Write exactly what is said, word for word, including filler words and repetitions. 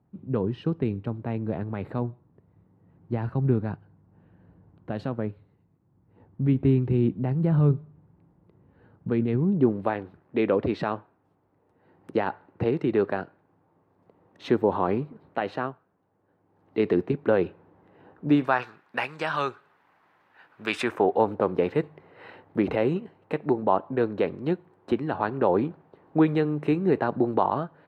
đổi số tiền trong tay người ăn mày không? Dạ không được ạ. Tại sao vậy? Vì tiền thì đáng giá hơn. Vậy nếu dùng vàng để đổi thì sao? Dạ thế thì được ạ. Sư phụ hỏi tại sao? Đệ tử tiếp lời: vì vàng đáng giá hơn. Vị sư phụ ôm tồn giải thích: vì thế cách buông bỏ đơn giản nhất chính là hoán đổi. Nguyên nhân khiến người ta buông bỏ